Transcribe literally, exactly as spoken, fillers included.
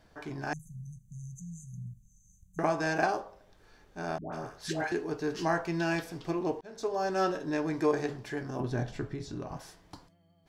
Knife. Draw that out, uh, scratch it with the marking knife and put a little pencil line on it, and then we can go ahead and trim those extra pieces off.